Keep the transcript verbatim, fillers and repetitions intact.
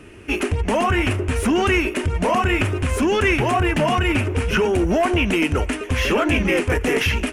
మోరి సూరి మోరి సూరి మోరి మోరి యో ఓని నేను షోని నే పెతేషి